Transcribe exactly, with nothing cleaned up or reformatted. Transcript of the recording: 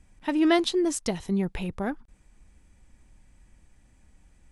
Have you mentioned this death in your paper?